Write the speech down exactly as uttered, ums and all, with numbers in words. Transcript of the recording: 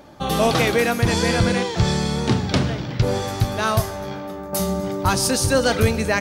Okay, wait a minute, wait a minute. Now, our sisters are doing these